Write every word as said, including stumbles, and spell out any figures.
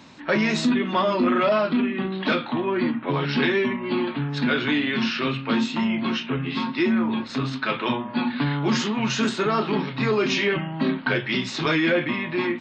А если мало радует такое положение, скажи еще спасибо, что не сделался скотом. Уж лучше сразу в дело, чем копить свои обиды.